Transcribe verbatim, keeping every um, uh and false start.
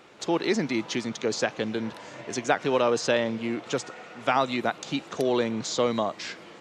Tord is indeed choosing to go second, and it's exactly what I was saying. You just value that keep calling so much.